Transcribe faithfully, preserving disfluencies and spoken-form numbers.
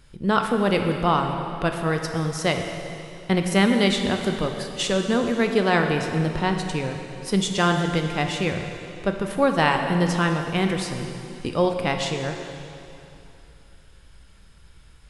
not for what it would buy, but for its own sake. An examination of the books showed no irregularities in the past year, since John had been cashier, but before that, in the time of Anderson, the old cashier,